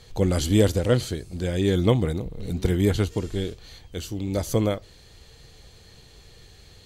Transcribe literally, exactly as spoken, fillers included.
con las vías de Renfe, de ahí el nombre, ¿no? Entrevías es porque es una zona